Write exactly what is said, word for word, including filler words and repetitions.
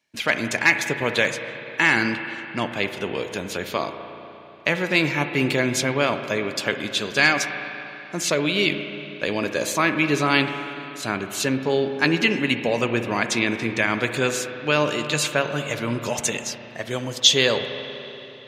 threatening to axe the project and not pay for the work done so far. Everything had been going so well, they were totally chilled out, and so were you. They wanted their site redesigned, sounded simple, and you didn't really bother with writing anything down because, well, it just felt like everyone got it. Everyone was chill.